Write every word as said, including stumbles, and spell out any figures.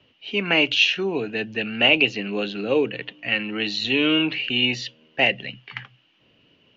He made sure that the magazine was loaded and resumed his paddling.